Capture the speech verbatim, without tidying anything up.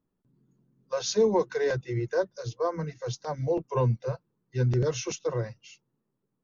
La seua creativitat es va manifestar molt prompte i en diversos terrenys.